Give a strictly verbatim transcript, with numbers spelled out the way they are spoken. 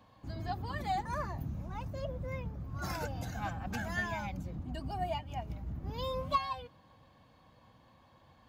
ज़ुज़ा phone है? हाँ, मैं टेंशन। हाँ, अभी तो भैया हैंडसम। दुगो भैया भी आ गया।